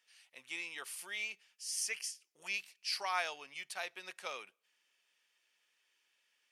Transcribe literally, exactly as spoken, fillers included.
and getting your free six-week trial when you type in the code